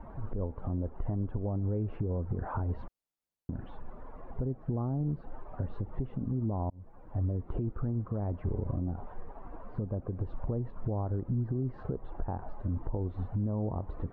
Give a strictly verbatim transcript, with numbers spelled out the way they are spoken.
built on the ten to one ratio of your high-speed tuners, but its lines are sufficiently long and they're tapering gradual enough so that the displaced water easily slips past and poses no obstacle.